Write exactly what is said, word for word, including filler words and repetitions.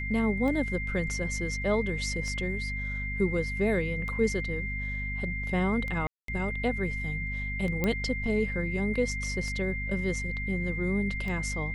Now one of the princess's elder sisters, who was very inquisitive, had found out about everything and went to pay her youngest sister a visit in the ruined castle.